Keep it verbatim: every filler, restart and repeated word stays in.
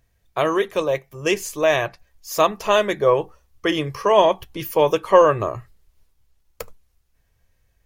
I recollect this lad, some time ago, being brought before the coroner.